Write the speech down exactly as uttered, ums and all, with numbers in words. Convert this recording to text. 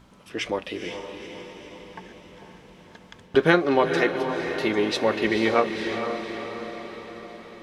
for smart T V. Depending on what type of T V, smart T V you have.